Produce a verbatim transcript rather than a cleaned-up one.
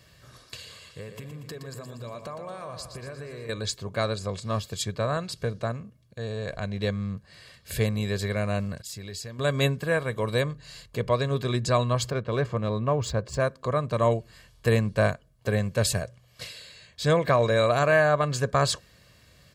Eh, tenim temes damunt de la taula a l'espera de les trucades dels nostres ciutadans, per tant eh, anirem fent i desgranant si li sembla, mentre recordem que poden utilitzar el nostre telèfon, el nou set set quaranta-nou trenta trenta-set. Senyor alcalde, ara abans de pas